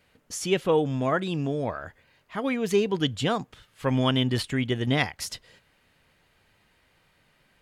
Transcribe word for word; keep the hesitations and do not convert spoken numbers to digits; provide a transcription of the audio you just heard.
C F O Marty Moore how he was able to jump from one industry to the next.